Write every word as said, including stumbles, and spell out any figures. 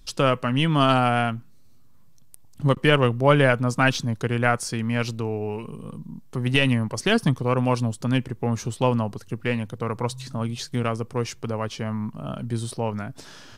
что помимо, во-первых, более однозначной корреляции между поведением и последствиями, которые можно установить при помощи условного подкрепления, которое просто технологически гораздо проще подавать, чем безусловное,